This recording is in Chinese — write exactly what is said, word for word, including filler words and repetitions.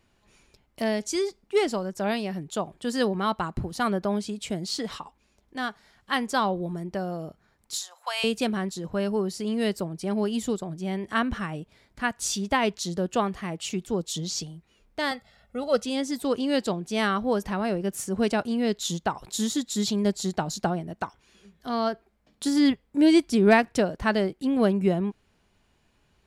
呃，其实乐手的责任也很重，就是我们要把谱上的东西诠释好。那按照我们的指挥、键盘指挥或者是音乐总监或艺术总监安排他期待值的状态去做执行。但如果今天是做音乐总监啊，或者台湾有一个词汇叫音乐指导，执是执行的指导，是导演的导，呃，就是 music director 它的英文原